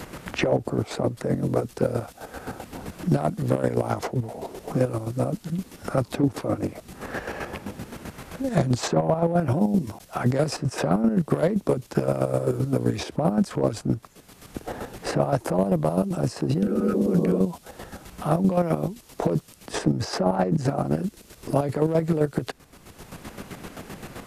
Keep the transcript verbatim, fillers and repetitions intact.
joke or something, but uh, not very laughable, you know, not, not too funny. And so I went home. I guess it sounded great, but uh, the response wasn't. So I thought about it, and I said, you know what I'm going to do? I'm going to put some sides on it, like a regular guitar.